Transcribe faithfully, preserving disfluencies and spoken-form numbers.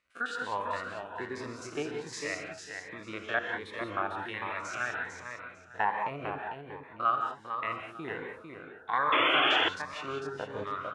First of all, then, it is a mistake to say, through the objectives we must begin exciting, that anger, love, and fear are affections that will not